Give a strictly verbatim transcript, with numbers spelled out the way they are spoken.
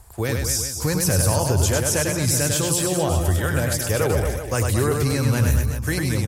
Quince. Quince has all the jet-setting essentials you'll want for your next getaway, like European linen, premium